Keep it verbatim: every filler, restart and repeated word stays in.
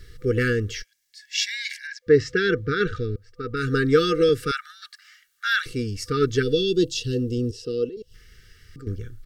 بلند شد. شیخ از بستر برخاست و بهمنیار را فرمود برخیز تا جواب چندین ساله گویم.